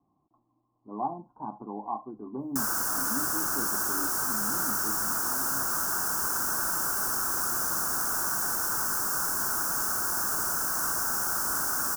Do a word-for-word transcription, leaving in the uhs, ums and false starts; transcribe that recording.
Reliance Capital offers a range of financial services in many business lines.